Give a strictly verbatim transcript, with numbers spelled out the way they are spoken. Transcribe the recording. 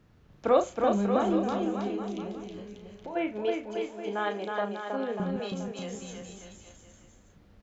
Просто мы маленькие. Спой вместе с нами, танцуем вместе.